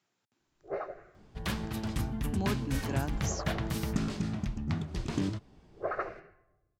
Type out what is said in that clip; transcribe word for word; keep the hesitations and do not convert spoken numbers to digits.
модный градус.